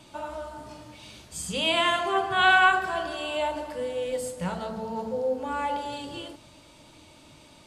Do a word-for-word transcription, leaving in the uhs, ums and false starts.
Села на коленки, стала Богу молиться.